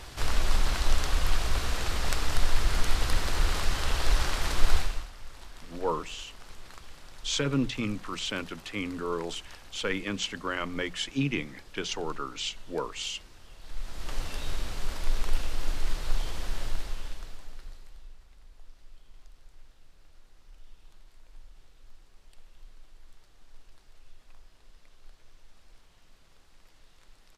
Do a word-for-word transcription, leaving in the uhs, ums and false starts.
Worse. seventeen percent of teen girls say Instagram makes eating disorders worse.